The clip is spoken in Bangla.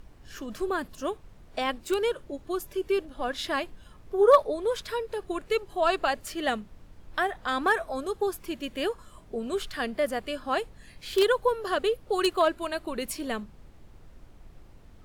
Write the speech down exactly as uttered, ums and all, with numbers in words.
শুধুমাত্র একজনের উপস্থিতির ভরসায় পুরো অনুষ্ঠানটা করতে ভয় পাচ্ছিলাম, আর আমার অনুপস্থিতিতেও অনুষ্ঠানটা যাতে হয় সেরকমভাবেই পরিকল্পনা করেছিলাম।